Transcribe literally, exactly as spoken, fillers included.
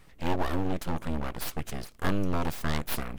Here we're only talking about a switch's unmodified sound.